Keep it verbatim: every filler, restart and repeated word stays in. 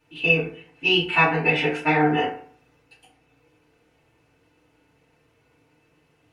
became the Cavendish experiment.